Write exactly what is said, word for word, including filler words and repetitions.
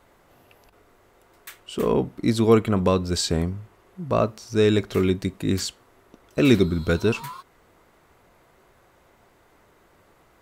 So it's working about the same, but the electrolytic is a little bit better.